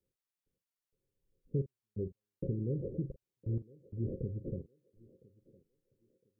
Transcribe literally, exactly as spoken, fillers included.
Ciemności,